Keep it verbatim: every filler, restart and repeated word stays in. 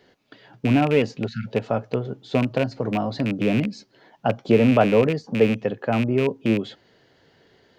Una vez los artefactos son transformados en bienes, adquieren valores de intercambio y uso.